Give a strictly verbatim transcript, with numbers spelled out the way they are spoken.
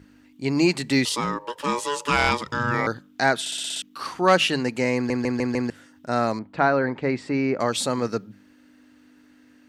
You need to do so because these guys are absolutely crushing the game. Um, Tyler and K C are some of the